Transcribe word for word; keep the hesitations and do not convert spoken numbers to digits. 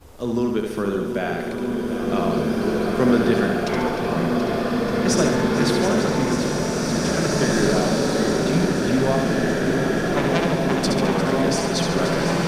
a little bit further back um, from a different. It's like as far as I'm trying to figure it out. Do you, do you often? Someone tell us this record.